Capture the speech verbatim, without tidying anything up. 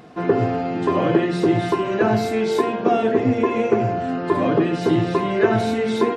ঝড়ে শিশির আসিস বাড়ি, ঝড়ে শিশির আসিস